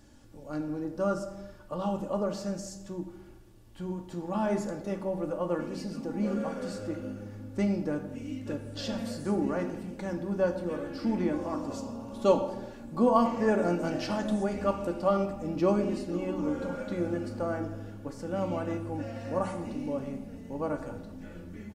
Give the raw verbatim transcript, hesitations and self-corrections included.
And when it does, allow the other sense to, to, to rise and take over the other. This is the real artistic thing that, that chefs do, right? If you can't do that, you are truly an artist. So go out there and, and try to wake up the tongue. Enjoy this meal. We'll talk to you next time. Wassalamu alaikum wa rahmatullahi wa barakatuh.